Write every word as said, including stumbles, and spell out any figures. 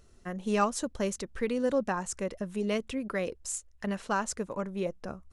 And he also placed a pretty little basket of Velletri grapes and a flask of Orvieto.